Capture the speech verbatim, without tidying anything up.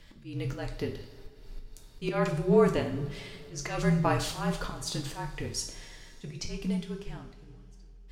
be neglected. The art of war, then, is governed by five constant factors to be taken into account